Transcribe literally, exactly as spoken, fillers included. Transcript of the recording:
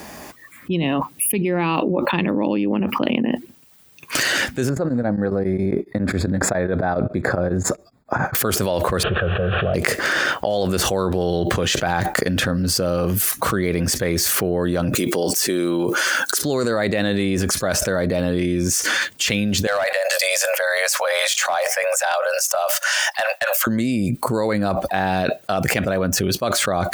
you know, figure out what kind of role you want to play in it. This is something that I'm really interested and excited about because first of all, of course, because there's like all of this horrible pushback in terms of creating space for young people to explore their identities, express their identities, change their identities in various ways, try things out and stuff. And, and for me, growing up at uh, the camp that I went to was Bucks Rock,